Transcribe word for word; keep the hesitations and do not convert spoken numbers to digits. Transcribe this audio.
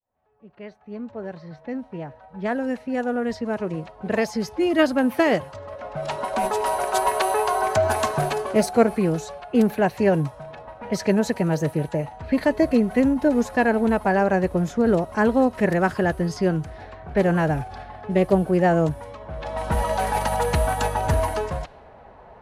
Y que es tiempo de resistencia. Ya lo decía Dolores Ibarruri, resistir es vencer. Scorpius, inflación. Es que no sé qué más decirte. Fíjate que intento buscar alguna palabra de consuelo, algo que rebaje la tensión. Pero nada, ve con cuidado.